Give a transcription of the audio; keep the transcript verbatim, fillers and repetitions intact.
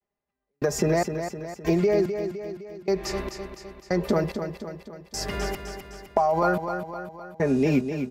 The Senate, India is its power and need.